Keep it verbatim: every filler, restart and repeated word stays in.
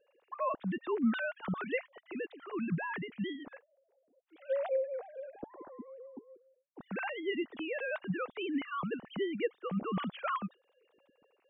Gott betonar att han har rätt till ett fullvärdigt liv. Sverige riskerar att dras in i handelskriget som Donald Trump.